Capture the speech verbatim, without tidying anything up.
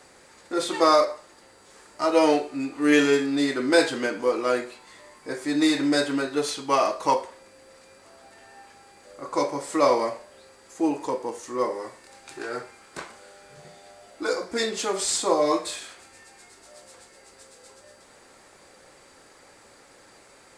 That's about, I don't really need a measurement, but like if you need a measurement, just about a cup, a cup of flour, full cup of flour, yeah. Little pinch of salt.